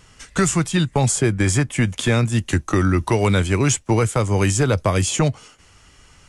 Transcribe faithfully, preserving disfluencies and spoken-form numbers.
Que faut-il penser des études qui indiquent que le coronavirus pourrait favoriser l'apparition